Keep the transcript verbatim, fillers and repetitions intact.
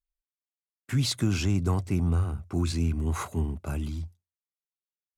Puisque j'ai dans tes mains posé mon front pâli,